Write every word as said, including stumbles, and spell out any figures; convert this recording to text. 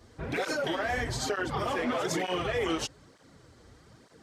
That's a rags church thing.